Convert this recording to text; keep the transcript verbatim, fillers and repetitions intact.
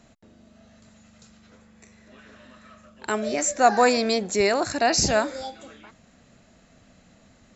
а мне с тобой иметь дело хорошо